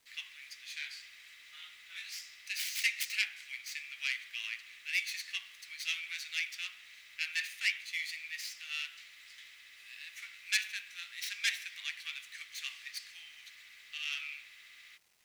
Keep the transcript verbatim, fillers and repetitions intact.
into the chassis. Um, there's, there's six tap points in the waveguide, and each is coupled to its own resonator, and they're faked using this uh, method. That, it's a method that I kind of cooked up. It's called um,